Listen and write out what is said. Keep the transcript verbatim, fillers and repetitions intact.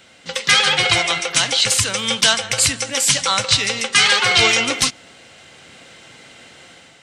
Sabah karşısında süfresi açık, boynu